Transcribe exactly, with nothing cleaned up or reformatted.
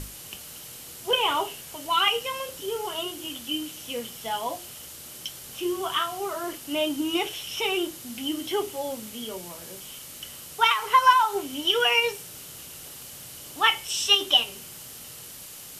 Well, why don't you introduce yourself to our magnificent, beautiful viewers? Well, hello, viewers. What's shaking?